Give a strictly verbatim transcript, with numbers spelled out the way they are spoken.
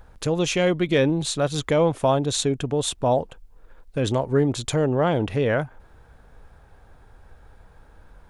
Till the show begins, let us go and find a suitable spot. There's not room to turn round here."